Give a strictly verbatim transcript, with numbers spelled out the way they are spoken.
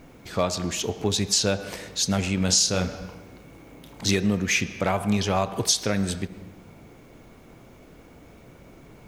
Vycházeli už z opozice, snažíme se zjednodušit právní řád, odstranit zbyt